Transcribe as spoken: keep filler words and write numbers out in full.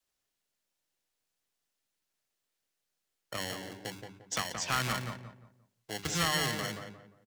早餐哦，我不知道我们